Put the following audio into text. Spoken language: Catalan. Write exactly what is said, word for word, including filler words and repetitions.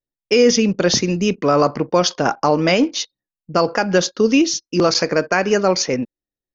És imprescindible la proposta almenys del cap d'estudis i la secretària del centre.